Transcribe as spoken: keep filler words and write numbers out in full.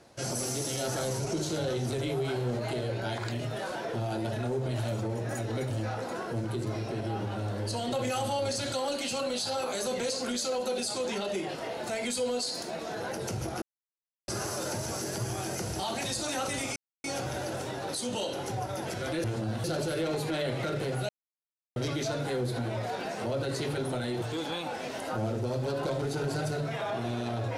कुछ इंजरी हुई है उनके बैक में, लखनऊ में है, वो एडमिट है, उनकी जगह पे ये बंदा। So on the behalf of mister Kamal Kishore Mishra as the best producer of the disco देहाती, थैंक यू सो मच। आपने डिस्को देहाती लिखी है? सुपर। आचार्य उसमें एक्टर थे, रवि किशन थे उसमें, बहुत अच्छी फिल्म बनाई और बहुत बहुत कॉन्ग्रेचुलेशन सर।